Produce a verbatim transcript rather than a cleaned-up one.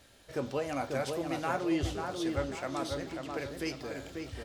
campanha lá atrás combinaram isso, você vai me chamar sempre de prefeito.